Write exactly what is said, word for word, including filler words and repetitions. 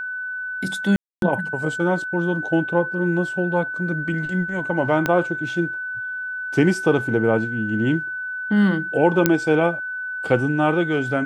Hiç duydum. Valla profesyonel sporcuların kontratlarının nasıl olduğu hakkında bilgim yok ama ben daha çok işin tenis tarafıyla birazcık ilgiliyim. Hmm. Orada mesela kadınlarda gözlem